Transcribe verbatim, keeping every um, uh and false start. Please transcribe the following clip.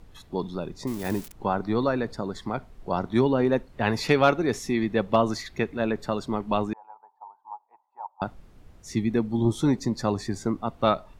futbolcular için. Yani Guardiola ile çalışmak, Guardiola ile yani şey vardır ya C V'de bazı şirketlerle çalışmak, bazı yerlerde çalışmak etki yapar. C V'de bulunsun için çalışırsın. Hatta